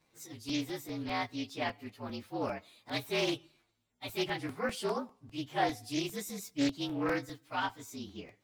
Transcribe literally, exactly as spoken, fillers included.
of Jesus in Matthew chapter twenty-four. And I say, I say controversial because Jesus is speaking words of prophecy here.